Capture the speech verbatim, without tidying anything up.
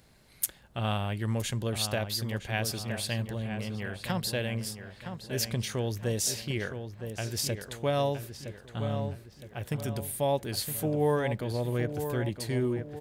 Uh, your motion blur steps uh, your and your passes and your sampling and your, and your comp settings. Your comp this controls this, this here. Controls this I have this set to twelve. Um, I think the default is four and it goes all the way up to thirty-two.